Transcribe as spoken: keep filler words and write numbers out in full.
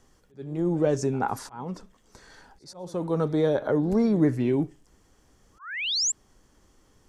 the new resin that I've found. It's also going to be a, a re-review